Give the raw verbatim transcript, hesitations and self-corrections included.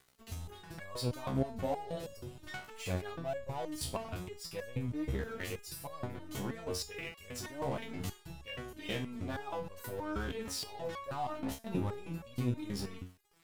I also got more bald. Check out my bald spot. It's getting bigger. It's fun. It's real estate. It's going. Get in now before it's all gone. Anyway, eating is a